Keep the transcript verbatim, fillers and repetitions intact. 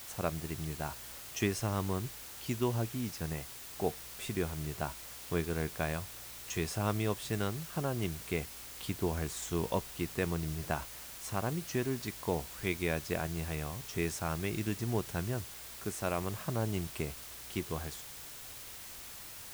사람들입니다. 죄사함은 기도하기 이전에 꼭 필요합니다. 왜 그럴까요? 죄사함이 없이는 하나님께 기도할 수 없기 때문입니다. 사람이 죄를 짓고 회개하지 아니하여 죄사함에 이르지 못하면 그 사람은 하나님께 기도할 수